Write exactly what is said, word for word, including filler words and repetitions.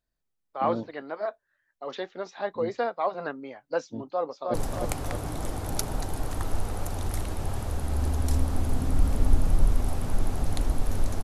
فعاوز مم. اتجنبها، او شايف في نفسي حاجه مم. كويسه فعاوز انميها، بس مم. بمنتهى البساطه.